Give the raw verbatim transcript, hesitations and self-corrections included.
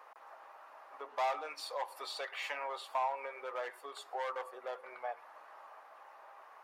The balance of the section was found in the rifle squad of eleven men.